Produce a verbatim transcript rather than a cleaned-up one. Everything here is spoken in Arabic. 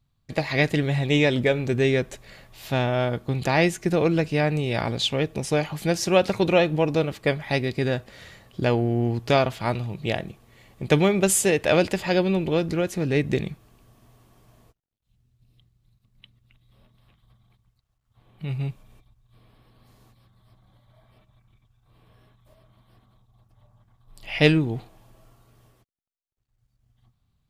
انت الحاجات المهنية الجامدة ديت. فكنت عايز كده اقولك يعني على شوية نصايح، وفي نفس الوقت اخد رأيك برضه انا في كام حاجة كده لو تعرف عنهم يعني. انت مهم بس اتقابلت في حاجة منهم لغاية دلوقتي ولا ايه الدنيا؟ مهم. حلو.